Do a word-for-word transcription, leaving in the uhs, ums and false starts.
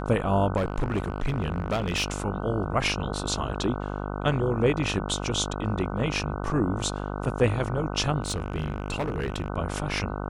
They are by public opinion banished from all rational society, and your ladyship's just indignation proves that they have no chance of being tolerated by fashion.